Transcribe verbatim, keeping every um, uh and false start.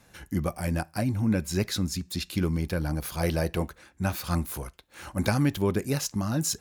über eine hundertsechsundsiebzig Kilometer lange Freileitung nach Frankfurt. Und damit wurde erstmals